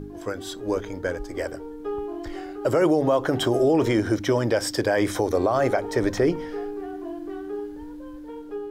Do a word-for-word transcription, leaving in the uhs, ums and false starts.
for us working better together. A very warm welcome to all of you who've joined us today for the live activity.